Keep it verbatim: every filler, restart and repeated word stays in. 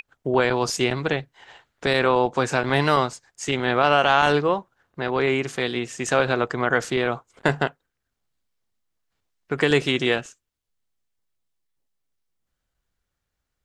huevo siempre, pero pues al menos si me va a dar algo, me voy a ir feliz, si sabes a lo que me refiero. ¿Tú qué elegirías?